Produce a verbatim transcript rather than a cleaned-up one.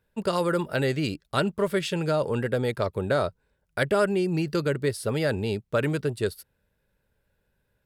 కావడం అనేది అన్ ప్రొఫెషనల్గా ఉండటమే కాకుండా, అటార్నీ మీతో గడిపే సమయాన్ని పరిమితం చేస్తుంది.